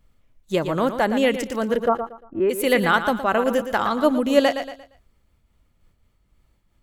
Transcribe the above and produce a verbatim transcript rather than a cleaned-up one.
எவனோ தண்ணி அடிச்சிட்டு வந்திருக்கான். ஏசில நாத்தம் பரவுது, தாங்க முடியல.